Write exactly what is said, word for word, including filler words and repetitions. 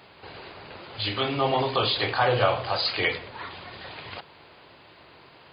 自分のものとして彼らを助け、